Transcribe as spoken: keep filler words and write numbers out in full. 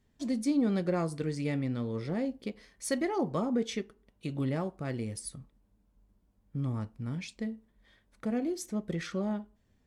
Каждый день он играл с друзьями на лужайке, собирал бабочек и гулял по лесу. Но однажды в королевство пришла